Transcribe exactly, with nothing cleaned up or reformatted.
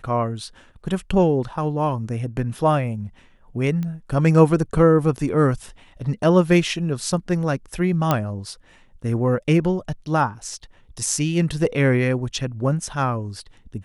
cars could have told how long they had been flying, when, coming over the curve of the earth at an elevation of something like three miles, they were able at last to see into the area which had once housed the